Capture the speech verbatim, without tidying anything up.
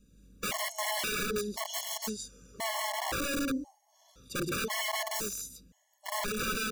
Take the